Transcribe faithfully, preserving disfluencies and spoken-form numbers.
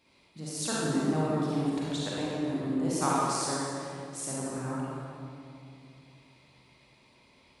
"It is certain that no one can have touched the fingerprint in this office, sir," he said aloud.